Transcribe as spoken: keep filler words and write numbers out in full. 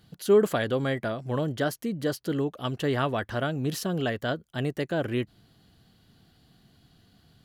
चड फायदो मेळटा म्हुणोन जास्तींत जास्त लोक आमच्या ह्या वाठारांक मिरसांग लायतात आनी तेका रेट